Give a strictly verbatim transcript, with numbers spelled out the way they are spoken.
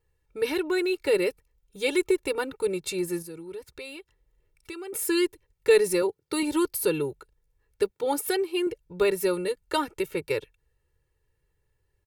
مہربٲنی کٔرتھ ییٚلہ تہ تمن کنہ چیزٕچ ضروٗرت پیٚیہ تمن سۭتۍ کٔرزٮ۪و تہۍ رُت سلوک تہٕ پونٛسن ہٕنٛد بٔرزٮ۪و نہٕ کانٛہہ تہ فکر۔